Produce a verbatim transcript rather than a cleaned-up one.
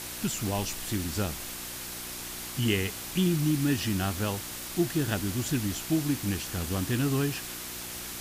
pessoal especializado. E é inimaginável o que a rádio do Serviço Público, neste caso a Antena dois,